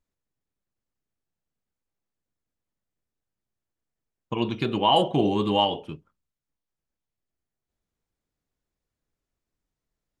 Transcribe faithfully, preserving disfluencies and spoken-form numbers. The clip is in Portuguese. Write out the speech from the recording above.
Falou do que? Do álcool ou do alto?